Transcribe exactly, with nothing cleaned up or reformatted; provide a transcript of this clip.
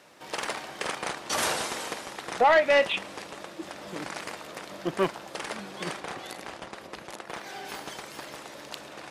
Sorry, bitch!